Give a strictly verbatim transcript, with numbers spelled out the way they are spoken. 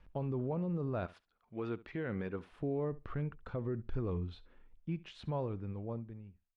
On the one on the left was a pyramid of four print-covered pillows, each smaller than the one beneath.